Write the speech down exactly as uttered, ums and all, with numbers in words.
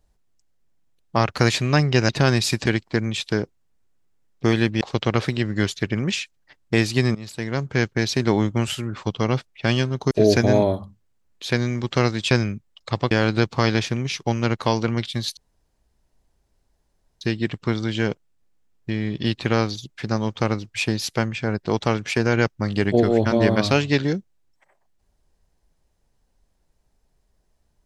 Arkadaşından gelen bir tane steryiklerin işte böyle bir fotoğrafı gibi gösterilmiş. Ezgi'nin Instagram P P'si ile uygunsuz bir fotoğraf yan yana koyuyor. Senin Oha. senin bu tarz içenin kapak yerde paylaşılmış. Onları kaldırmak için siteye girip hızlıca e, itiraz falan o tarz bir şey spam işareti o tarz bir şeyler yapman gerekiyor falan diye Oha. mesaj geliyor.